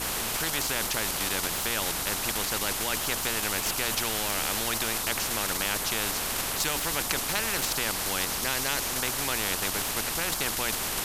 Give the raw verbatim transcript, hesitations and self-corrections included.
Previously, I've tried to do them and failed, and people said, like, well, I can't fit it in my schedule, or I'm only doing X amount of matches. So from a competitive standpoint, not not making money or anything, but from a competitive standpoint,